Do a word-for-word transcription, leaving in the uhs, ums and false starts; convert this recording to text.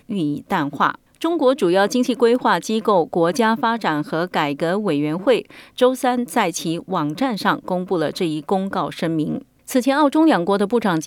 予以淡化。中国主要经济规划机构国家发展和改革委员会周三在其网站上公布了这一公告声明。此前，澳中两国的部长级